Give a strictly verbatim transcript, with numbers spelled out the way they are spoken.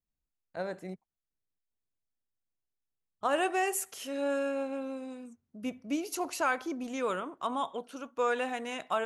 Evet. il- Arabesk eee, bir- birçok şarkıyı biliyorum ama oturup böyle hani